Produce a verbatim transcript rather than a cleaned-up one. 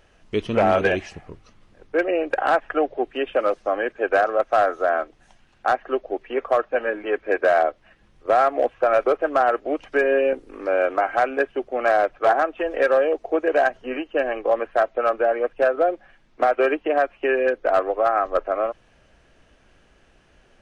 بتونن مدارکشون رو بکنن. ببینید اصل و کپی شناسنامه پدر و فرزند، اصل و کپی کارت ملی پدر و مستندات مربوط به محل سکونت و همچنین ارائه کد رهگیری که هنگام ثبت نام دریافت کردن مدارکی هست که در واقع هموطنان